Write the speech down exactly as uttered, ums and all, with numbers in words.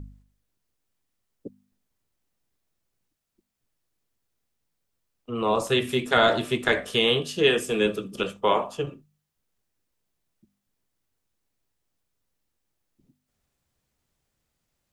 Nossa, e fica, e fica quente assim dentro do transporte?